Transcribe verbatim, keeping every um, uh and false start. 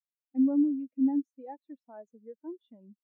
And when will you commence the exercise of your function?